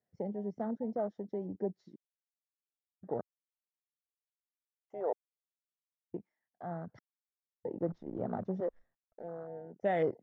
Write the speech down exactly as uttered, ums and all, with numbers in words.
现在就是乡村教师这一个职业具有嗯的一个职业嘛，就是嗯在